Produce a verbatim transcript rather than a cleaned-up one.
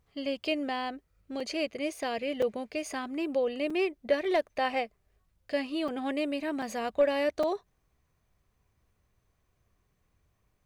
लेकिन मैम, मुझे इतने सारे लोगों के सामने बोलने में डर लगता है। कहीं उन्होंने मेरा मज़ाक उड़ाया तो?